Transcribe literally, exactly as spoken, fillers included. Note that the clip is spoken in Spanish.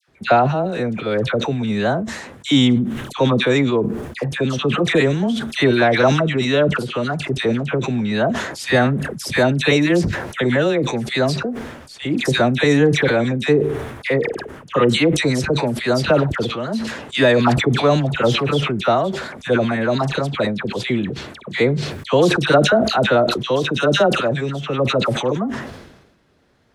ventaja dentro de esta comunidad y, como te digo, este, nosotros queremos que la gran mayoría de personas que estén en nuestra comunidad sean, sean traders, primero de confianza, ¿sí? Que sean traders que realmente eh, proyecten esa confianza a las personas y además que puedan mostrar sus resultados de la manera más transparente posible, ¿okay? Todo se trata a, tra- todo se trata a través de una sola plataforma